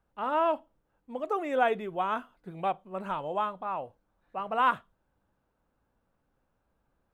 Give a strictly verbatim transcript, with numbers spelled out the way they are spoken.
อ้าวมันก็ต้องมีอะไรดิวะถึงแบบมันถามว่าว่างเปล่าว่างปะล่ะ